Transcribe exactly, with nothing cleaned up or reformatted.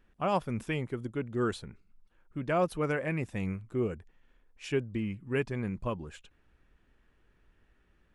I often think of the good Gerson, who doubts whether anything good should be written and published.